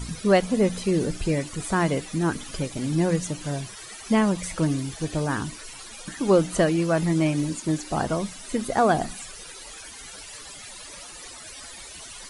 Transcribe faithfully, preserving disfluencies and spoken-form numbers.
who had hitherto appeared decided not to take any notice of her, now exclaimed with a laugh, "I will tell you what her name is, Miss Bydel. 'Tis L S